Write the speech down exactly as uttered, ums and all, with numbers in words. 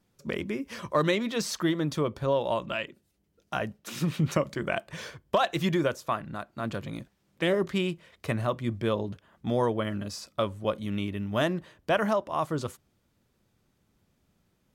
maybe. Or maybe just scream into a pillow all night. I don't do that. But if you do, that's fine. Not not judging you. Therapy can help you build more awareness of what you need and when. BetterHelp offers a